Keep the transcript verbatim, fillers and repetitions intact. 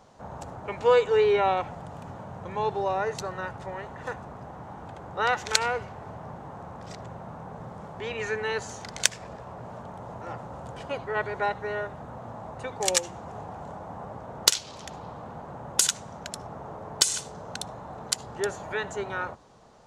completely uh, immobilized on that point. Last mag. B B's in this. Uh, can't grab it back there. Too cold. Just venting out.